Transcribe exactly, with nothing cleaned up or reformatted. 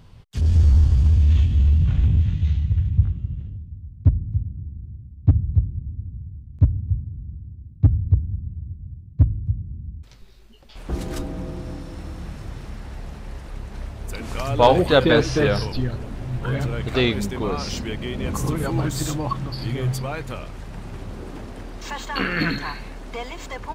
Bauch der Bestie. Regenguss. Wir gehen jetzt zu Fuß. Wie geht's weiter? Verstanden, Peter. Der Lift der